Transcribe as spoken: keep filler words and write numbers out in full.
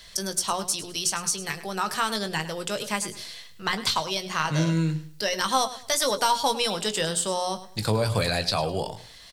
真的超级无敌伤心难过，然后看到那个男的我就一开始蛮讨厌他的、嗯、对，然后但是我到后面我就觉得说你可不可以回来找我，